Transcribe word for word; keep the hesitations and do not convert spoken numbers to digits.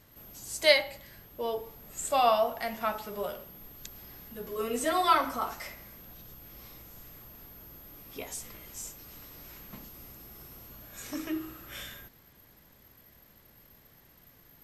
stick will fall and pop the balloon. The balloon is an alarm clock. Yes, it is.